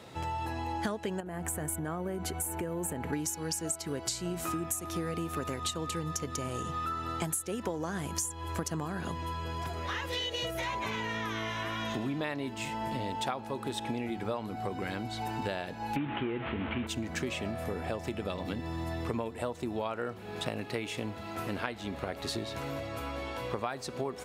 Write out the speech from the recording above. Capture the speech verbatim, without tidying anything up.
helping them access knowledge, skills, and resources to achieve food security for their children today and stable lives for tomorrow. We manage uh, child-focused community development programs that feed kids and teach nutrition for healthy development, promote healthy water, sanitation, and hygiene practices, provide support